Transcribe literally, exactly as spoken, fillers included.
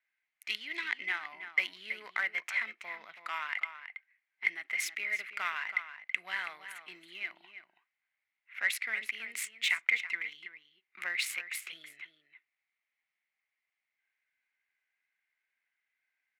Do you not know that you are the temple of God, and that the Spirit of God dwells in you? First Corinthians chapter three, verse sixteen.